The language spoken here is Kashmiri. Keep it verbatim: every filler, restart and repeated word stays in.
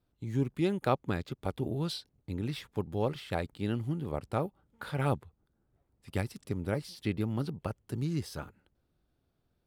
یورپین کپ میچہٕ پتہٕ اوس انگلش فٹ بال شائقینن ہنٛد ورتاو خراب تکیاز تم درایہ سٹیڈیم منٛز بدتمیزی سان۔